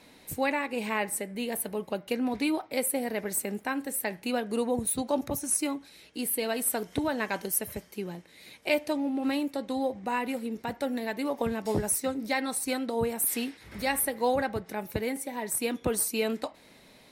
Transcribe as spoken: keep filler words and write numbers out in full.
fuera a quejarse, dígase por cualquier motivo, ese es el representante, se activa el grupo en su composición y se va y se actúa en la catorce Festival. Esto en un momento tuvo varios impactos negativos con la población, ya no siendo hoy así, ya se cobra por transferencias al cien por ciento.